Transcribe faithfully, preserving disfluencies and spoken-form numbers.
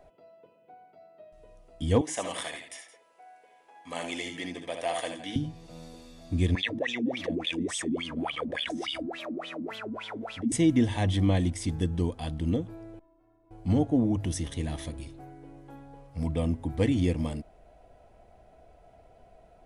yow sama xarit maa ngi lay bind bataaxal bi ngir Seydil Hadji Malick Sy dëddoo àdduna moo ko wuutu ci xilaafa gi mu doon ku bari yërmaan